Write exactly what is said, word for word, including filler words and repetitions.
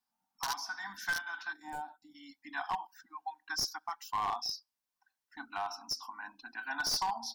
Außerdem förderte er die Wiederaufführung des Repertoires für Blasinstrumente der Renaissance